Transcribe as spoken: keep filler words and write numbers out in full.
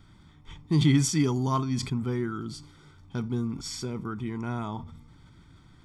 You can see a lot of these conveyors have been severed here now.